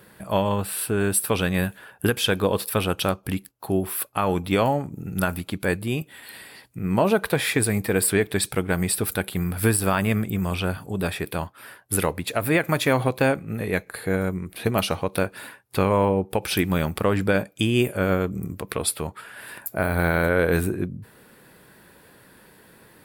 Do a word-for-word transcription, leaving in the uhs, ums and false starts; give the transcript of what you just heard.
o stworzenie lepszego odtwarzacza plików audio na Wikipedii. Może ktoś się zainteresuje, ktoś z programistów takim wyzwaniem i może uda się to zrobić. A wy jak macie ochotę, jak ty masz ochotę, to poprzyj moją prośbę i e, po prostu e,